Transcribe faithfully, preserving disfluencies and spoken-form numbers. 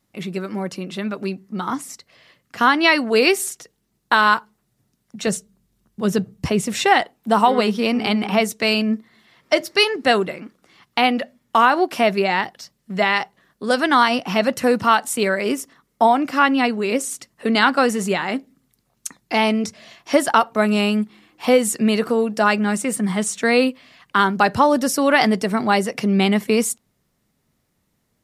actually give it more attention, but we must. Kanye West uh, just was a piece of shit the whole mm-hmm. weekend and has been, it's been building. And I will caveat that Liv and I have a two-part series on Kanye West, who now goes as Ye, and his upbringing, his medical diagnosis and history, um, bipolar disorder and the different ways it can manifest.